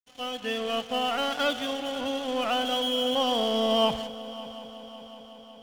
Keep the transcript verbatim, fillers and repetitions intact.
قد وقع أجره على الله